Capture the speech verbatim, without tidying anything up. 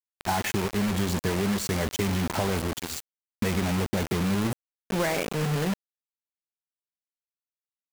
actual images that they're witnessing are changing colors, which is making them look like they move. Right. Mm-hmm.